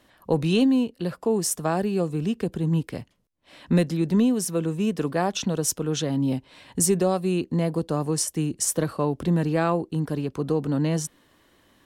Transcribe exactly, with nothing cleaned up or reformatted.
Objemi lahko ustvarijo velike premike. Med ljudmi vzvalovi drugačno razpoloženje, zidovi negotovosti, strahov, primerjav in kar je podobno neznanemu.